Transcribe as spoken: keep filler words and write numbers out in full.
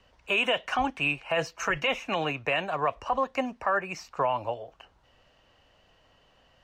Ada County has traditionally been a Republican Party stronghold.